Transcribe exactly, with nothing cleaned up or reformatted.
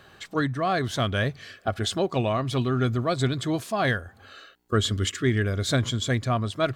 Roxbury Drive Sunday after smoke alarms alerted the resident to a fire. The person was treated at Ascension Saint Thomas Medical